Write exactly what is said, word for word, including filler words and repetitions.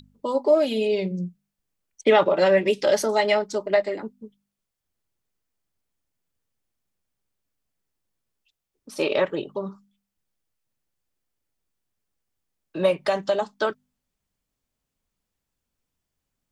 poco y sí me acuerdo haber visto esos bañados en chocolate blanco. Sí, es rico. Me encantan las tortas.